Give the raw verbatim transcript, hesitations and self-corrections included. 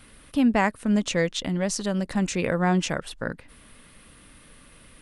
came back from the church and rested on the country around Sharpsburg.